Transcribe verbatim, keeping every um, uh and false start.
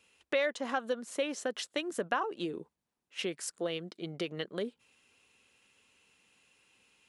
bear to have them say such things about you," she exclaimed indignantly.